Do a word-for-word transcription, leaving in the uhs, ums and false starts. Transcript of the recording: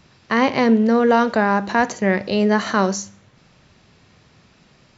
I am no longer a partner in the house.